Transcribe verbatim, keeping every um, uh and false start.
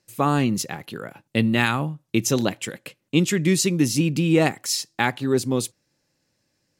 finds Acura, and now it's electric. Introducing the Z D X, Acura's most